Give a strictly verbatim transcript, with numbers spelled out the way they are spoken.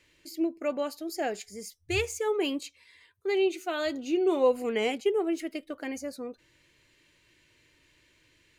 pro Boston Celtics, especialmente quando a gente fala de novo, né? De novo a gente vai ter que tocar nesse assunto.